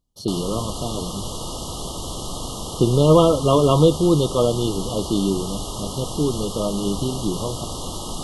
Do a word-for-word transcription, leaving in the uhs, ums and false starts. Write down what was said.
สี่รอบได้แล้วนะถึงแม้ว่าเราเราไม่พูดในกรณีถึง ไอ ซี ยู นะเราแค่พูดในกรณีที่อยู่ห้อง